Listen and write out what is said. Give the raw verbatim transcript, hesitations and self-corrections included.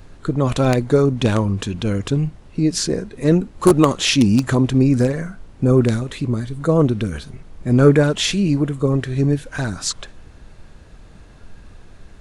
Could not I go down to Durton, he had said, and could not she come to me there? No doubt he might have gone to Durton, and no doubt she would have gone to him if asked.